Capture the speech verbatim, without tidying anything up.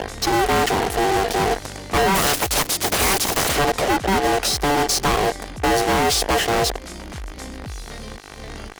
Specials.